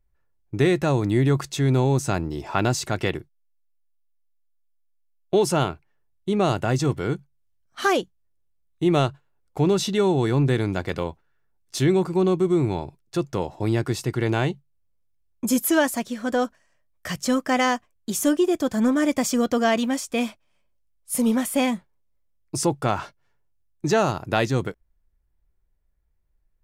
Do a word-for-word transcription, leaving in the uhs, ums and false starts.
データを入力中の王さんに話しかける。王さん、今大丈夫？はい。今、この資料を読んでるんだけど、中国語の部分をちょっと翻訳してくれない？実は先ほど、課長から急ぎでと頼まれた仕事がありまして、すみません。そっか。じゃあ大丈夫。